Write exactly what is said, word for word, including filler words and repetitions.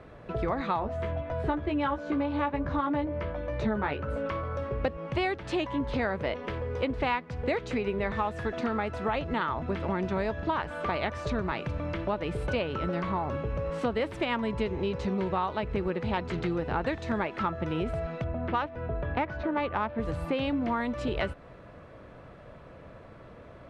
like your house. Something else you may have in common? Termites. But they're taking care of it. In fact, they're treating their house for termites right now with Orange Oil Plus by X-Termite while they stay in their home. So this family didn't need to move out like they would have had to do with other termite companies. Plus, X-Termite offers the same warranty as